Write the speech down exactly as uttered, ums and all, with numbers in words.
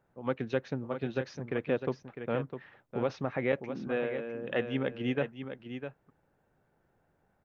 ومايكل جاكسون مايكل جاكسون كده كده توب، تمام. وبسمع حاجات ل- قديمه جديده.